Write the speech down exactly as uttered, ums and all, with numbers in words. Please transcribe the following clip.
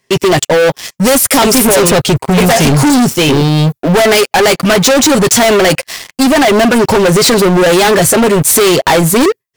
anything at all. This comes from it's a Kikuyu thing. Kikuyu thing. Mm. When I, like, majority of the time, like, even I remember in conversations when we were younger, somebody would say, as in,